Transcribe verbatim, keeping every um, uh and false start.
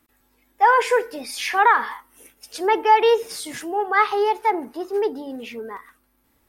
Tawacult-is ccṛeɛ, tettmagar-it s ucmumeḥ yir tameddit mi d-yennejmaɛ.